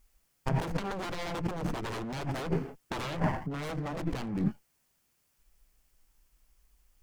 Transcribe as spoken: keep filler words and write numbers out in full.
Aquesta millora la definició de la imatge, però no és l'únic canvi.